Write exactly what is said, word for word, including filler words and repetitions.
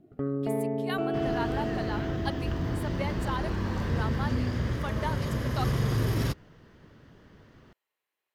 ਕਿ ਸਿੱਖਿਆ ਮੰਤਰਾਲਾ ਕਲਾ ਅਤੇ ਸਭਿਆਚਾਰਕ ਪ੍ਰੋਗਰਾਮਾਂ ਦੇ ਫੰਡਾਂ ਵਿੱਚ ਕਟੌਤੀ